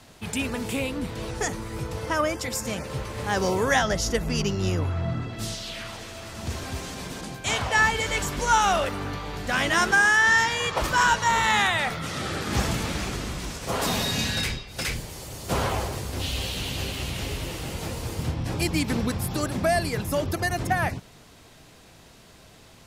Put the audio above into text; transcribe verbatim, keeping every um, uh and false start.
Demon King? How interesting. I will relish defeating you. Ignite and explode! Dynamite Bomber! It even withstood Valiant's ultimate attack!